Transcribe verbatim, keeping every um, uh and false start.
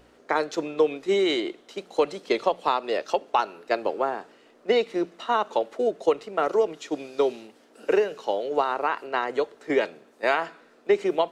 การชุมนุมที่ที่คนที่เขียนข้อความเนี่ยเขาปั่นกันบอกว่านี่คือภาพของผู้คนที่มาร่วมชุมนุมเรื่องของวาระนายกเถื่อนนะนี่คือม็อบ